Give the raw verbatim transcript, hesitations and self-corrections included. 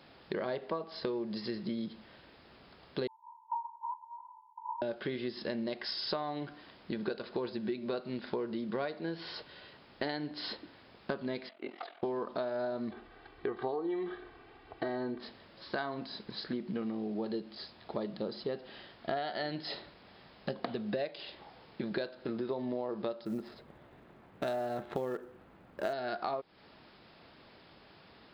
your iPod. So this is the play uh, previous and next song. You've got of course the big button for the brightness, and up next is for um, your volume and sound. Sleep, don't know what it quite does yet. Uh, and at the back you've got a little more buttons uh, for uh, out